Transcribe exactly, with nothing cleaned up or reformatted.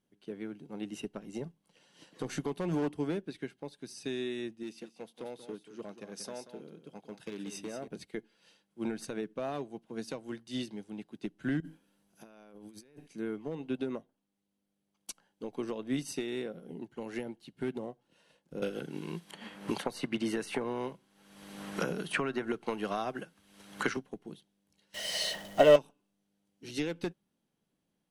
qu'il y avait dans les lycées parisiens. Donc je suis content de vous retrouver parce que je pense que c'est des circonstances toujours intéressantes de rencontrer les lycéens parce que vous ne le savez pas ou vos professeurs vous le disent mais vous n'écoutez plus. Euh, vous êtes le monde de demain. Donc aujourd'hui c'est une plongée un petit peu dans euh, une sensibilisation euh, sur le développement durable que je vous propose. Alors je dirais peut-être